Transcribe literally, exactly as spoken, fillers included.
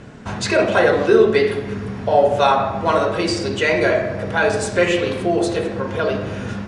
I'm just going to play a little bit of uh, one of the pieces of Django composed especially for Stefan Grappelli.